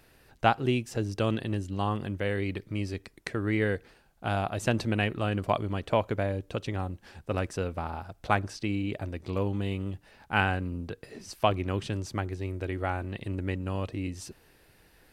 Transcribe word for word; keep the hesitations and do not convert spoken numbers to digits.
that Leagues has done in his long and varied music career. Uh, I sent him an outline of what we might talk about, touching on the likes of uh, Planxty and the Gloaming and his Foggy Notions magazine that he ran in the mid-noughties.